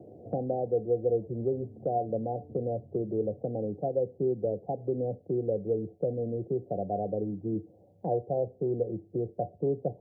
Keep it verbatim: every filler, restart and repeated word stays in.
همدا د دوه زره پنځه ویشت کال د مارچ میاشتې دولسمه نیټه ده چې د کب د میاشتې له دوه ویشتمې نیټې سره برابریږي او تاسو له اس بي اس پښتو څخه